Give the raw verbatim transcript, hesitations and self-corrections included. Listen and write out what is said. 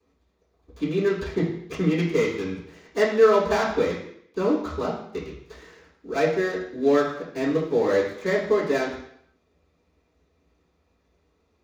Communi- communications, and neural pathways. So clumsy. Riker, Worf, and LaForge transport down